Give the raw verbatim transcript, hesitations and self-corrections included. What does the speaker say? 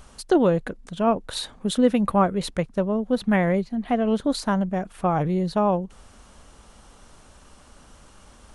used to work at the docks, was living quite respectable, was married and had a little son about five years old.